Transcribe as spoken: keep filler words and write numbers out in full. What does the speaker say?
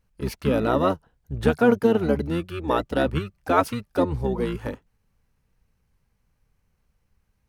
इसके अलावा, जकड़ कर लड़ने की मात्रा भी काफी कम हो गई है।